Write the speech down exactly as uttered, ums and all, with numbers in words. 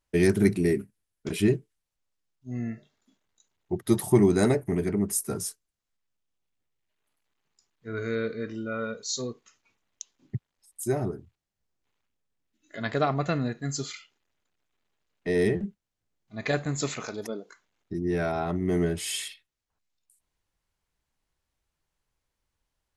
غير رجلين. ماشي. مم. وبتدخل ودانك من غير ما تستأذن. ال- ال- الصوت. سهلة. انا كده عامة اتنين صفر. ايه. انا كده اتنين صفر، خلي بالك. يا عم ماشي.